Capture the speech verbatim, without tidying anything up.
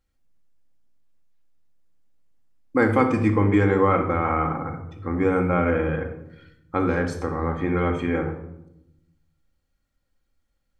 Ma infatti ti conviene, guarda, ti conviene andare all'estero alla fine della fiera.